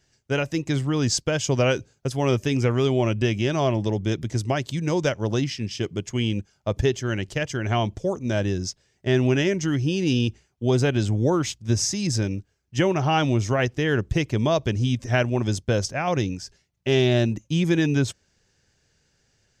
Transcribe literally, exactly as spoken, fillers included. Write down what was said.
that I think is really special. That I, that's one of the things I really want to dig in on a little bit, because, Mike, you know that relationship between a pitcher and a catcher and how important that is. And when Andrew Heaney was at his worst this season, Jonah Heim was right there to pick him up, and he had one of his best outings. And even in this